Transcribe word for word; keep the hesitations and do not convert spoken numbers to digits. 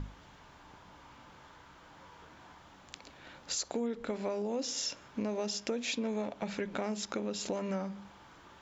сколько волос на восточного африканского слона